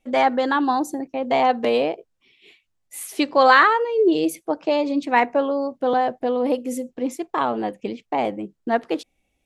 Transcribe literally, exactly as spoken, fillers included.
ideia B na mão, sendo que a ideia B ficou lá no início, porque a gente vai pelo, pela, pelo requisito principal, né, do que eles pedem. Não é porque